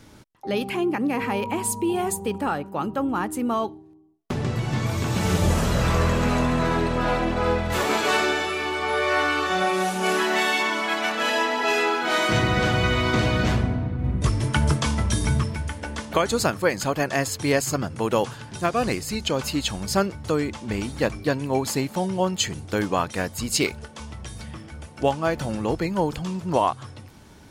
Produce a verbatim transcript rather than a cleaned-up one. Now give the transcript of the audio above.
你聽緊嘅係 S B S 電台廣東話節目。各位早晨，歡迎收聽 S B S 新聞報道。艾巴尼斯再次重申對美日印澳四方安全對話嘅支持。王毅同魯比奧通話。